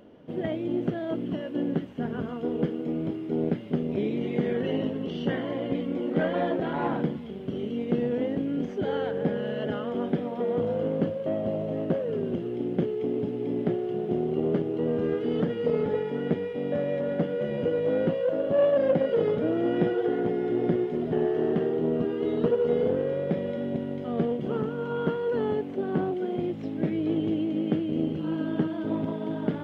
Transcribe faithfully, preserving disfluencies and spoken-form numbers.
Place of heavenly sound here in Shangri-La, here inside our heart. Oh, while it's always free.